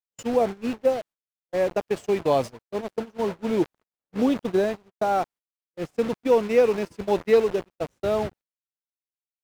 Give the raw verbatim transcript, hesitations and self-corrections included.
sua amiga é, da pessoa idosa. Então nós temos um orgulho muito grande de estar é, sendo pioneiro nesse modelo de habitação,